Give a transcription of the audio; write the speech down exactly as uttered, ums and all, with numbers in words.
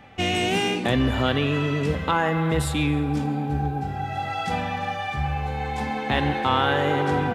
And honey, I miss you. And I'm